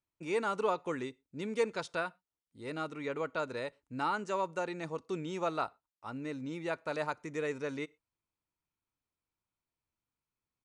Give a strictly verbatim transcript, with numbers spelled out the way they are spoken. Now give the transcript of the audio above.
ಏನಾದ್ರೂ ಹಾಕ್ಕೊಳ್ಳಿ, ನಿಮ್ಗೇನ್ ಕಷ್ಟ? ಏನಾದ್ರೂ ಎಡ್ವಟ್ಟಾದ್ರೆ ನಾನ್ ಜವಾಬ್ದಾರಿನೇ ಹೊರ್ತು ನೀವಲ್ಲ, ಅಂದ್ಮೇಲ್ ನೀವ್ಯಾಕ್ ತಲೆ ಹಾಕ್ತಿದೀರ ಇದ್ರಲ್ಲಿ?